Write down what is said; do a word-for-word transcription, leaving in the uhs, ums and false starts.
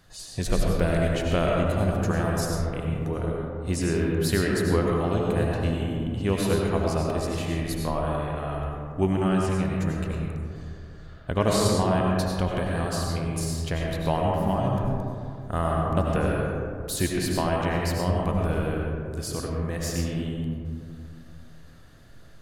He's got some baggage, but he kind of drowns them in work. He's a serious workaholic, and he, he also covers up his issues by uh, womanizing and drinking. I got a slight Doctor House meets James Bond vibe. Um, not the super spy James Bond, but the, the sort of messy,